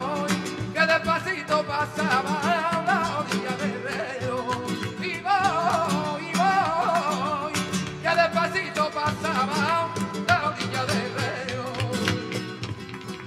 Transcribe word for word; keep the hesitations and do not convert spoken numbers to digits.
Que despacito pasaba la orilla del río. Y voy, y voy, que despacito pasaba la orilla del río.